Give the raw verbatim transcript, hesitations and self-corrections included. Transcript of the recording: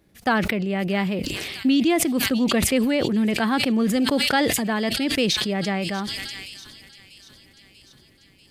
गिरफ्तार कर लिया गया है। मीडिया से गुफ्तगू करते हुए उन्होंने कहा कि मुल्जिम को कल अदालत में पेश किया जाएगा।